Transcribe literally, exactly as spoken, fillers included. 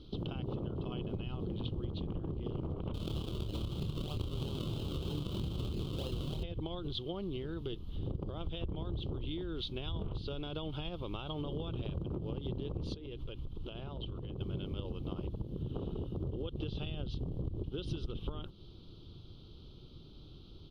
It's packed in there tight, and now I can just reach in there and get them. I had martins one year, but or I've had martins for years. Now all of a sudden I don't have them. I don't know what happened. Well, you didn't see it, but the owls were getting them in the middle of the night. What this has, this is the front